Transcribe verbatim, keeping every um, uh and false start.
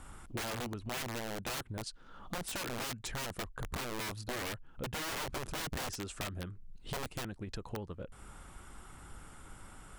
While he was wandering in the darkness, uncertain where to turn for Kaprilov's door, a door opened three paces from him. He mechanically took hold of it.